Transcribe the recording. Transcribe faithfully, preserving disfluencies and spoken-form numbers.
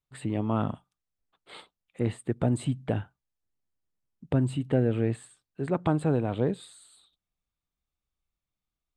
que se llama este pancita, pancita de res. Es la panza de la res.